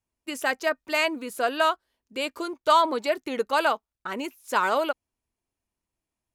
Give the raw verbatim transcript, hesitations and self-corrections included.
दिसाचें प्लॅन विसरलों देखून तो म्हजेर तिडकलो आनी चाळवलो.